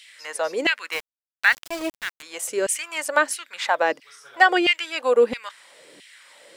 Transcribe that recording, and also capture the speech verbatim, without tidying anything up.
نظامی نبوده، بلکه یک قضیه سیاسی نیز محسوب می شود. نماینده گروه